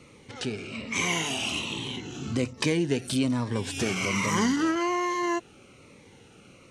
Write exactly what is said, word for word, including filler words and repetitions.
¿Qué? ¿De qué y de quién habla usted, don Domingo?